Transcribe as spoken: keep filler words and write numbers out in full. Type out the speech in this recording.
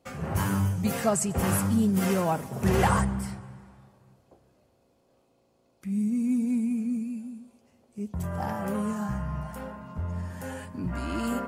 Because it is in your blood. Be Italian. Be